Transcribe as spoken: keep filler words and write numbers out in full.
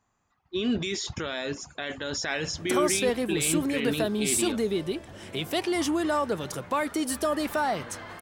In these trials at the Salisbury Transférez vos souvenirs de famille sur D V D et faites-les jouer lors de votre party du temps des fêtes.